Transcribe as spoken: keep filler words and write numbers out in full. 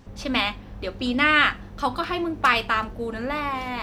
ใช่ไหมเดี๋ยวปีหน้าเขาก็ให้มึงไปตามกูนั่นแหละ